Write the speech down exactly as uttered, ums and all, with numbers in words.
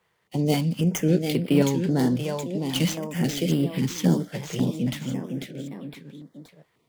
And then interrupted, and then the, interrupted old man, the old man, just as she herself had been interrupted.